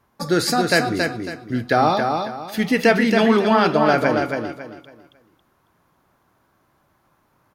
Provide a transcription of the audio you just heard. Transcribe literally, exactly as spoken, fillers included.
de Saint-Abbé, plus tard, fut établie non loin dans la vallée.